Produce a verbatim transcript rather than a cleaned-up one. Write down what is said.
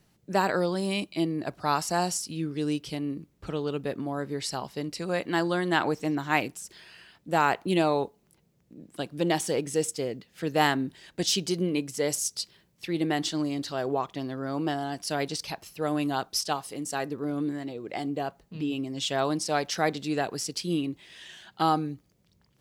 that early in a process, you really can put a little bit more of yourself into it. And I learned that within the Heights, that, you know, like Vanessa existed for them, but she didn't exist three-dimensionally until I walked in the room. And so I just kept throwing up stuff inside the room, and then it would end up mm. being in the show. And so I tried to do that with Satine. Um,